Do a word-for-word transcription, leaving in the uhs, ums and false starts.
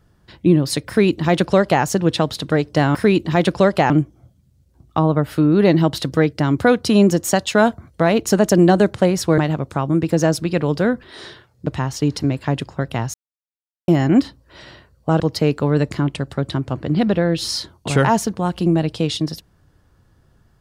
you know, secrete hydrochloric acid, which helps to break down, secrete hydrochloric acid, all of our food and helps to break down proteins, et cetera, right? So that's another place where we might have a problem because as we get older, capacity to make hydrochloric acid. And a lot of people take over-the-counter proton pump inhibitors or sure. acid blocking medications.